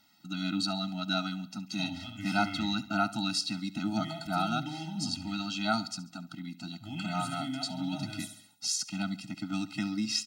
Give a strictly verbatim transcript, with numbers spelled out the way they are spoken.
do Jeruzalému a dávajú mu tam tie, tie ratoleste, vítajú ho ako kráľa. Som si povedal, že ja ho chcem tam privítať ako kráľa. Tak som robil také z keramiky také veľké listy